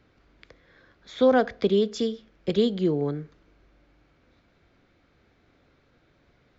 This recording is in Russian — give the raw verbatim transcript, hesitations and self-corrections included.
сорок третий регион